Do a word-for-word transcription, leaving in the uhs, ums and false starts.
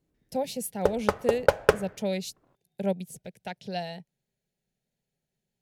to się stało, że ty zacząłeś robić spektakle